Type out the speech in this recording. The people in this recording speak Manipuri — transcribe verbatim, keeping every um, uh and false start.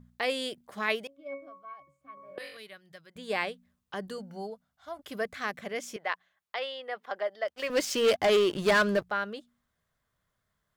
ꯑꯩ ꯈ꯭ꯋꯥꯏꯗꯒꯤ ꯑꯐꯕ ꯁꯥꯟꯅꯔꯣꯏ ꯑꯣꯏꯔꯝꯗꯕꯗꯤ ꯌꯥꯏ, ꯑꯗꯨꯕꯨ ꯍꯧꯈꯤꯕ ꯊꯥ ꯈꯔꯁꯤꯗ ꯑꯩꯅ ꯐꯒꯠꯂꯛꯂꯤꯕꯁꯤ ꯑꯩ ꯌꯥꯝꯅ ꯄꯥꯝꯃꯤ꯫